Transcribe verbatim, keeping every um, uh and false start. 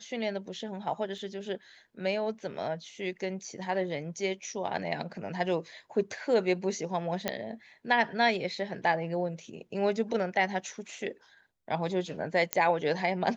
训练的不是很好，或者是就是没有怎么去跟其他的人接触啊，那样可能他就会特别不喜欢陌生人，那那也是很大的一个问题，因为就不能带他出去，然后就只能在家，我觉得他也蛮